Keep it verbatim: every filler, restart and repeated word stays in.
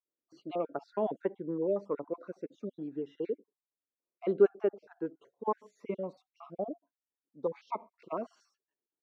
Sinon, le patient, en fait, une loi sur la contraception et l'I V G, elle doit être de trois séances par an dans chaque classe